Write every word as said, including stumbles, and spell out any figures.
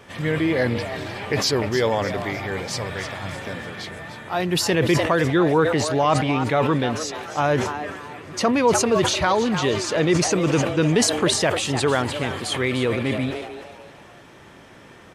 community, and it's a real honor to be here to celebrate the one hundredth anniversary. I understand a big part of your work is lobbying governments. Uh, tell me about some of the challenges and maybe some of the, the misperceptions around campus radio that maybe